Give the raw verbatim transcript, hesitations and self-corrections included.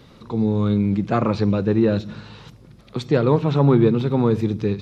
como en guitarras, en baterías. Hostia, lo hemos pasado muy bien, no sé cómo decirte.